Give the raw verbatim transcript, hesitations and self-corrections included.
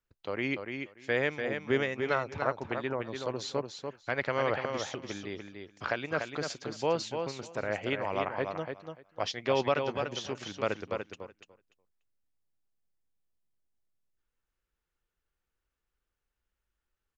طريق. فاهم؟ وبما اننا هنتحركوا بالليل وهنوصلوا الصبح، انا كمان ما بحبش السوق بالليل، فخلينا في قصه الباص ونكون مستريحين وعلى راحتنا، وعشان الجو برد ما بحبش السوق في البرد برضه.